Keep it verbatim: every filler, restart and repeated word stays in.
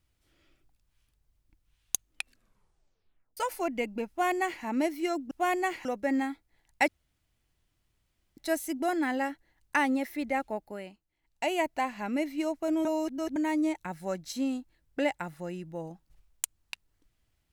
Sɔfo ɖe gbeƒã na hameviwo gbeƒã na gblɔ bena etsɔ si gbɔna la anye fiɖakɔkɔe, eya ta hameviwo ƒe nudodo nanye avɔ dzĩ kple avɔ yibɔ.